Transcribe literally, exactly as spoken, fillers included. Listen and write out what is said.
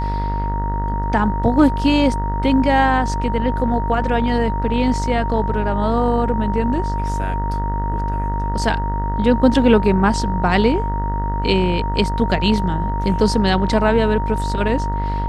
tampoco es que es- tengas que tener como cuatro años de experiencia como programador, ¿me entiendes? Exacto, justamente. O sea, yo encuentro que lo que más vale eh, es tu carisma. Entonces me da mucha rabia ver profesores